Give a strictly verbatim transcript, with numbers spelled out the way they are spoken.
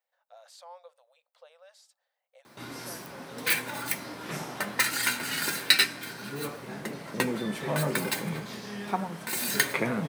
uh, Song of the Week playlist. And then start going. 너무 좀 시원하게 됐어. 파먹었어. 걔는